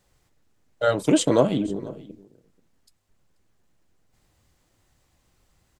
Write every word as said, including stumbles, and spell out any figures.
え、それしかないよ。